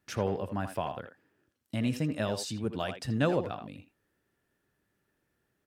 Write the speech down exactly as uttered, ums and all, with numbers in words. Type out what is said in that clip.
control of my father. Anything else you would like to know about me?